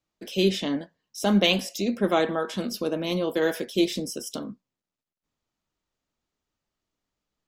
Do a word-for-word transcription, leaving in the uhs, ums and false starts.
verification, some banks do provide merchants with a manual verification system.